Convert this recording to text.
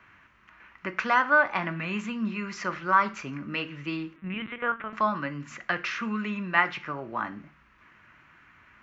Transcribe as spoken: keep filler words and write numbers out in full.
The clever and amazing use of lighting makes the musical performance a truly magical one.